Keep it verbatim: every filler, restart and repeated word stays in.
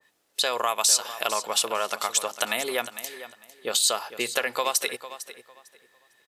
seuraavassa elokuvassa vuodelta kaksituhattaneljä, jossa Peterin kovasti